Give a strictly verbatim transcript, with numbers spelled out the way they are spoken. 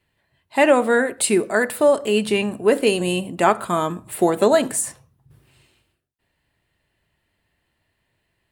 Head over to artful aging with amy dot com for the links.